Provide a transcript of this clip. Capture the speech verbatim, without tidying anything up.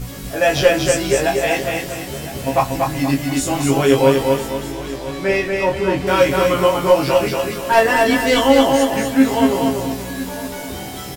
la jalousie, la haine, en particulier les puissants du roi héros. Mais dans tous les cas, et comme encore aujourd'hui, à l'indifférence du plus grand nombre.